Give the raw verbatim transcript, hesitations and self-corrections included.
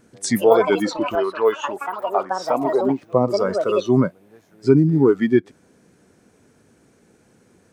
Cibole da diskutuje o Joyce-u, ali samo ga njih par zaista razume. Zanimljivo je vidjeti